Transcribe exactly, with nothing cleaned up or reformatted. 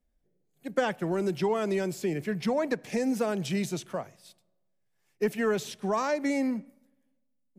Get back to, we're in the joy on the unseen. If your joy depends on Jesus Christ, if you're ascribing